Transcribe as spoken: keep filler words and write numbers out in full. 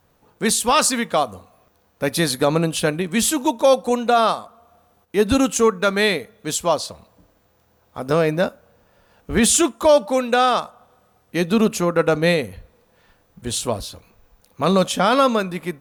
విశ్వాసివి కాదు. దయచేసి గమనించండి, విసుగుకోకుండా ఎదురు చూడడమే విశ్వాసం. అర్థమైందా? విసుక్కోకుండా ఎదురు చూడడమే విశ్వాసం. మనలో చాలామందికి